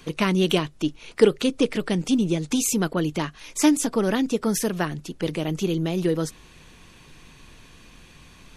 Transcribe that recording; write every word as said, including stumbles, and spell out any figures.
Per cani e gatti, crocchette e croccantini di altissima qualità, senza coloranti e conservanti, per garantire il meglio ai vostri